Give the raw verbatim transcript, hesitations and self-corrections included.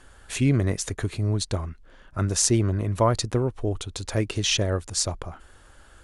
A few minutes the cooking was done, and the seaman invited the reporter to take his share of the supper.